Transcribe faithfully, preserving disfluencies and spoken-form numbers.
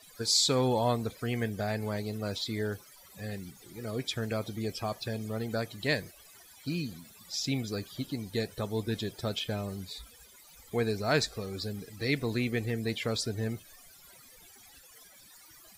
was so on the Freeman bandwagon last year, and you know, he turned out to be a top ten running back again. He seems like he can get double-digit touchdowns with his eyes closed, and they believe in him, they trust in him.